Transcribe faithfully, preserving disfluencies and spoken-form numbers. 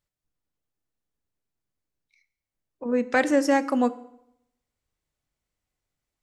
Uy, parce, o sea, como,